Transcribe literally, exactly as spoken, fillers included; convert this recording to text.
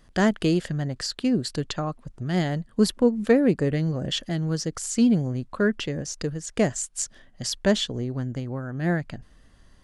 That gave him an excuse to talk with the man who spoke very good English and was exceedingly courteous to his guests, especially when they were American.